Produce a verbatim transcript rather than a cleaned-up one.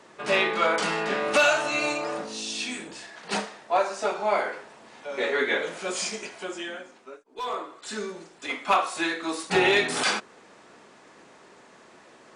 Paper and fuzzy. Shoot. Why is it so hard? Uh, okay, here we go. Fuzzy, fuzzy eyes. One, two, three popsicle sticks.